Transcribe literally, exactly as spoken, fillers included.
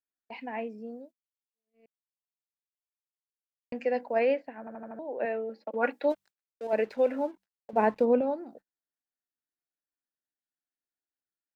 إحنا عايزينه كده كويس عملوه و وصورته ووريته لهم وبعته لهم.